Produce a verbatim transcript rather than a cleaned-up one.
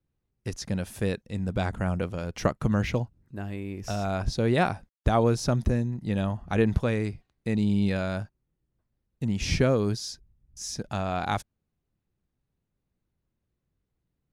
it's going to fit in the background of a truck commercial. Nice. Uh, so yeah, that was something, you know, I didn't play any, uh, any shows, uh, after